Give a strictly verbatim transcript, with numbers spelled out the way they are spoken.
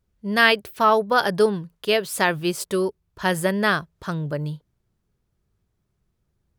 Night ꯐꯥꯎꯕ ꯑꯗꯨꯝ ꯀꯦꯕ ꯁꯥꯔꯕꯤꯁꯇꯨ ꯐꯖꯅ ꯐꯪꯕꯅꯤ꯫